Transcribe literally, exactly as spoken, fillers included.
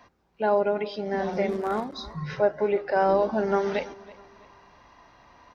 La obra original de Mauss fue publicada bajo el nombre